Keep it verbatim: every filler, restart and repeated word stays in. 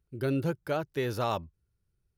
گندھک کا تیزاب